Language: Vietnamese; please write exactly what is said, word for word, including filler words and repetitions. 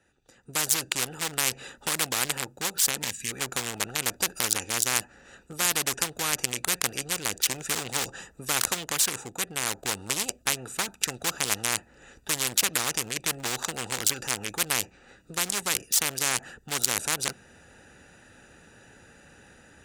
Và dự kiến hôm nay, Hội đồng Bảo an Liên Hợp Quốc sẽ bỏ phiếu yêu cầu ngừng bắn ngay lập tức ở Dải Gaza. Và để được thông qua thì nghị quyết cần ít nhất là chín phiếu ủng hộ và không có sự phủ quyết nào của Mỹ, Anh, Pháp, Trung Quốc hay là Nga. Tuy nhiên trước đó thì Mỹ tuyên bố không ủng hộ dự thảo nghị quyết này. Và như vậy xem ra một giải pháp dẫn